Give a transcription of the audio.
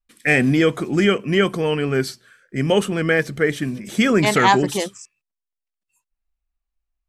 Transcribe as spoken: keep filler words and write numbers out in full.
and neo neo neocolonialist emotional emancipation healing and circles. Advocates.